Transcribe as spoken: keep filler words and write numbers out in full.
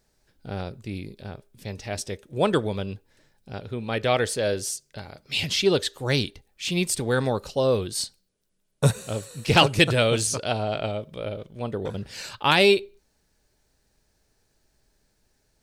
uh, the uh, fantastic Wonder Woman, uh, who my daughter says, uh, man, she looks great. She needs to wear more clothes. Of Gal Gadot's uh, uh, uh, Wonder Woman. I